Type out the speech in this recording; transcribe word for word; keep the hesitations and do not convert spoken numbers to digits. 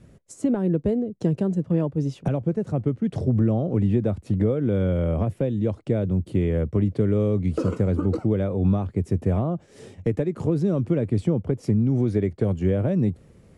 c'est Marine Le Pen qui incarne cette première opposition. Alors peut-être un peu plus troublant, Olivier d'Artigol, euh, Raphaël Liorca, donc, qui est politologue, qui s'intéresse beaucoup à la, aux marques, et cetera, est allé creuser un peu la question auprès de ces nouveaux électeurs du R N et